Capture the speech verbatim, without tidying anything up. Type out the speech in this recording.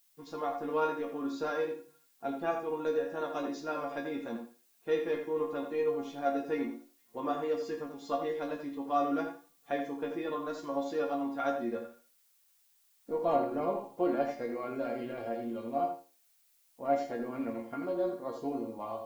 سمعت الوالد يقول السائل: الكافر الذي اعتنق الإسلام حديثا كيف يكون تلقينه الشهادتين؟ وما هي الصفة الصحيحة التي تقال له، حيث كثيرا نسمع صيغا متعددة؟ يقال له: قل أشهد أن لا إله إلا الله وأشهد أن محمدا رسول الله.